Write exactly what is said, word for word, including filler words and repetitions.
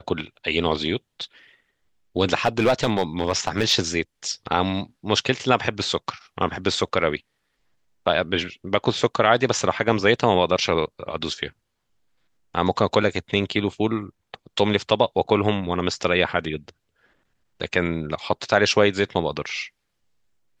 اكل اي نوع زيوت، ولحد دلوقتي ما ما بستحملش الزيت. أنا مشكلتي ان انا بحب السكر، انا بحب السكر قوي. مش باكل سكر عادي، بس لو حاجه مزيته ما بقدرش ادوس فيها. انا ممكن اكل لك اتنين كيلو فول، تحطهم لي في طبق واكلهم وانا مستريح عادي جدا، لكن لو حطيت عليه شويه زيت ما بقدرش.